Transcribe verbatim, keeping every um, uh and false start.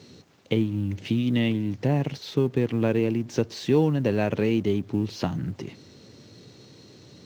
E infine il terzo per la realizzazione dell'array dei pulsanti.